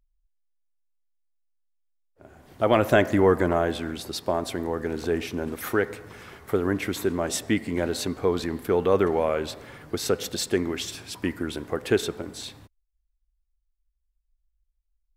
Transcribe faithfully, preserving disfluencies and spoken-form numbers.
I want to thank the organizers, the sponsoring organization, and the Frick for their interest in my speaking at a symposium filled otherwise with such distinguished speakers and participants.